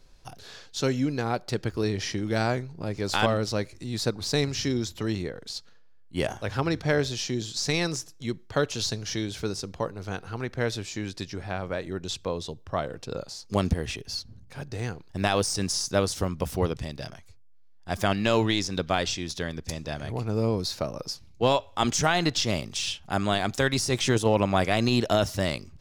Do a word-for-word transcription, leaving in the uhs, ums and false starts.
So are you not typically a shoe guy? Like as far I'm, as like you said, same shoes three years. Yeah. Like how many pairs of shoes, sans you purchasing shoes for this important event, how many pairs of shoes did you have at your disposal prior to this? One pair of shoes. God damn. And that was since that was from before the pandemic. I found no reason to buy shoes during the pandemic. You're one of those fellas. Well, I'm trying to change. I'm like I'm thirty-six years old. I'm like I need a thing.